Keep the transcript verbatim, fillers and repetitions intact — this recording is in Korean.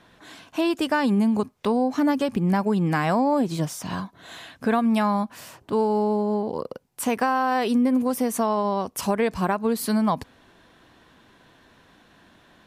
헤이디가 있는 곳도 환하게 빛나고 있나요? 해주셨어요. 그럼요. 또 제가 있는 곳에서 저를 바라볼 수는 없